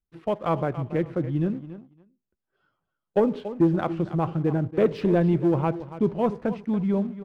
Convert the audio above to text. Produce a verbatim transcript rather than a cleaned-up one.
sofort arbeiten, Geld verdienen und diesen Abschluss machen, der dann Bachelor-Niveau hat. Du brauchst kein Studium,